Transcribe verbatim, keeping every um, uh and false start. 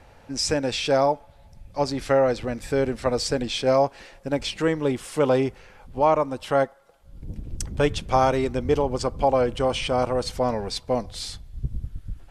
and Seneschal. Aussie Pharaohs ran third in front of Seneschal. Then Extremely Frilly. Wide on the track, Beach Party. In the middle was Apollo Josh Charteris. Final Response.